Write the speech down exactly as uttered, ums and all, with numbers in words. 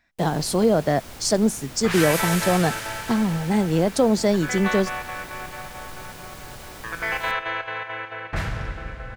呃所有的生死之流当中呢，啊，那你的众生已经就